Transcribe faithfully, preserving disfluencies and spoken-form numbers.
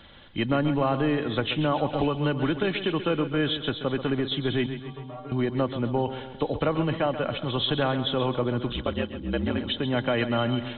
Jednání vlády začíná odpoledne. Budete ještě do té doby s představiteli věcí veřejných jednat, nebo to opravdu necháte až na zasedání celého kabinetu, případně neměli už jste nějaká jednání